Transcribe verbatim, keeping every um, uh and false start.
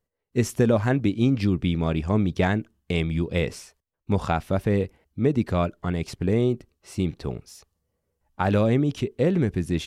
اصطلاحاً به این جور بیماری ها میگن ام یو اس، مخفف Medical Unexplained Symptoms. علائمی که علم پزشکی